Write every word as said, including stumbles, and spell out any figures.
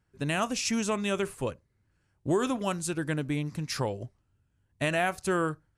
The now the shoe's on the other foot. We're the ones that are going to be in control. And after